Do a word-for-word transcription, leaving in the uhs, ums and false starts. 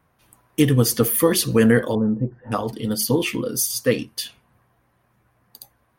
It was the first Winter Olympics held in a socialist state.